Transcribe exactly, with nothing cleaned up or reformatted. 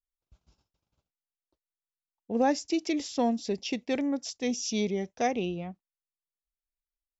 властитель солнца четырнадцатая серия, корея